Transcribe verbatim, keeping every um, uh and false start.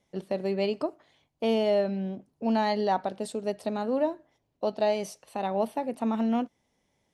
el cerdo ibérico. Em, una es la parte sur de Extremadura, otra es Zaragoza, que está más al norte,